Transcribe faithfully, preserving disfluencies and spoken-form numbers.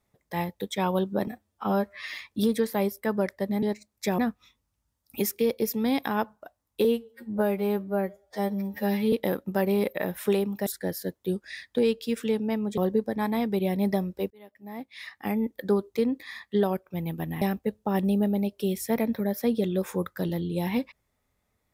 है तो चावल बना, और ये जो साइज़ का बर्तन है चावल ना, इसके इसमें आप एक बड़े बर्तन का ही बड़े फ्लेम का कर सकती हूँ। तो एक ही फ्लेम में मुझे चावल भी बनाना है, बिरयानी दम पे भी रखना है, एंड दो तीन लॉट मैंने बनाया। यहाँ पे पानी में मैंने केसर एंड थोड़ा सा येलो फूड कलर लिया है।